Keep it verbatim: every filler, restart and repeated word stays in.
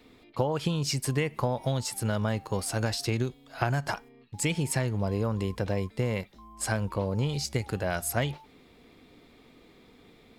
高品質で高音質なマイクを探しているあなた、ぜひ最後まで読んでいただいて参考にしてください。